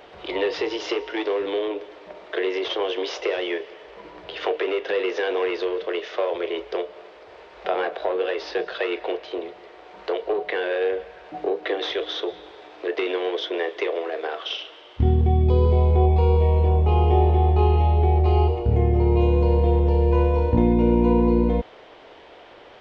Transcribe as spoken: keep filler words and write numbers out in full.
Il ne saisissait plus dans le monde que les échanges mystérieux qui font pénétrer les uns dans les autres les formes et les tons par un progrès secret et continu dont aucun heurt, aucun sursaut ne dénonce ou n'interrompt la marche.